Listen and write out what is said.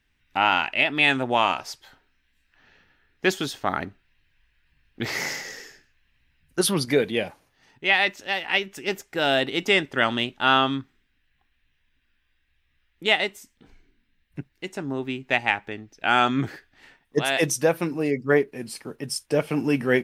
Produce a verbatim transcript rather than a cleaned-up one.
Uh, Ant-Man and the Wasp. This was fine. This was good, yeah. Yeah, it's it's it's good. It didn't thrill me. Um, yeah, it's it's a movie that happened. Um, it's it's definitely a great. It's it's definitely great